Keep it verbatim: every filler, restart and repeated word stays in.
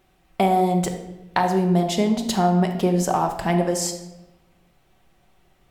And as we mentioned, Tum gives off kind of a